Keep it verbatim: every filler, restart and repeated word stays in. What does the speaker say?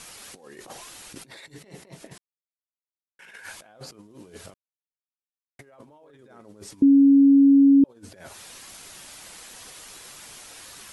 for you. Absolutely. I'm always down to win some. Always down.